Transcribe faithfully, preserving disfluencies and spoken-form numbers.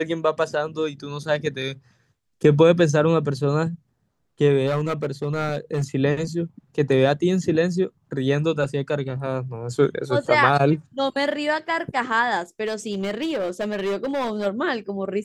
alguien va pasando y tú no sabes qué, te, qué puede pensar una persona que vea a una persona en silencio, que te vea a ti en silencio, riéndote así de carcajadas. No, eso, eso o está sea, mal. No me río a carcajadas, pero sí me río, o sea, me río como normal, como risa.